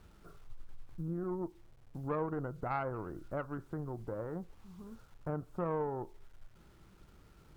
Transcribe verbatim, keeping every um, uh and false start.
you wrote in a diary every single day. Mm-hmm. And so